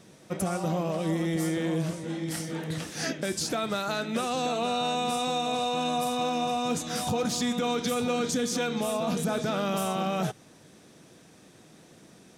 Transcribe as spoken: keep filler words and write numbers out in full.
تنهایی اجتمع الناس خورشید و جلو چشم ماه زدن